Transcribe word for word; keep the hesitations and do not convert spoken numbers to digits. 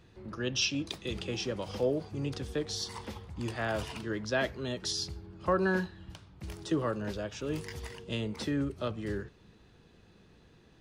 grid sheet in case you have a hole you need to fix. You have your exact mix hardener, two hardeners actually, and two of your